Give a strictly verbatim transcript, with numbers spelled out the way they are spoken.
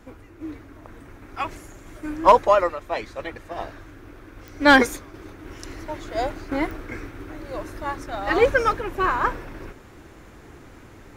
Oh. I'll pile on her face. I need a fart. Nice. Sasha? Yeah? You got fat up. At least I'm not going to fart.